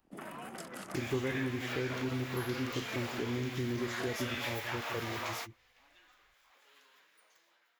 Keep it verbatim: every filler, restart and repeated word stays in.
Il governo di Shelburne provvedì sostanzialmente ai negoziati di pace a Parigi.